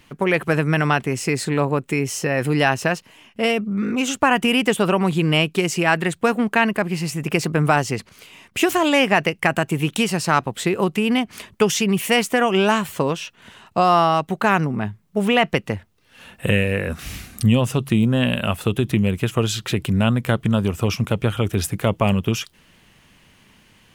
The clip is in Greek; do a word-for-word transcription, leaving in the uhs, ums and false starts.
πολύ εκπαιδευμένο μάτι εσείς λόγω της δουλειάς σας. Ε, ίσως παρατηρείτε στον δρόμο γυναίκες ή άντρες που έχουν κάνει κάποιες αισθητικές επεμβάσεις. Ποιο θα λέγατε κατά τη δική σας άποψη ότι είναι το συνηθέστερο λάθος α, που κάνουμε, που βλέπετε? Ε, νιώθω ότι είναι αυτό ότι μερικές φορές ξεκινάνε κάποιοι να διορθώσουν κάποια χαρακτηριστικά πάνω τους